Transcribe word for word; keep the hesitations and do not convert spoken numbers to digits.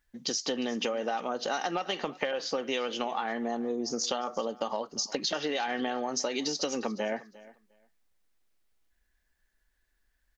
just didn't enjoy it that much. And nothing compares to like the original Iron Man movies and stuff, or like the Hulk, like, especially the Iron Man ones. Like, it just doesn't compare.